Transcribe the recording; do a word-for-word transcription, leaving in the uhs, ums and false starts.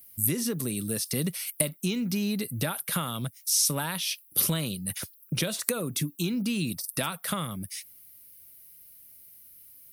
visibly listed at indeed.com slash plain. Just go to indeed.com